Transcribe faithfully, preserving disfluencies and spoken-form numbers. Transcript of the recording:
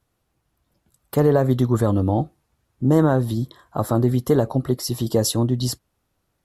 Quel est l'avis du Gouvernement ? Même avis, afin d'éviter la complexification du dispositif.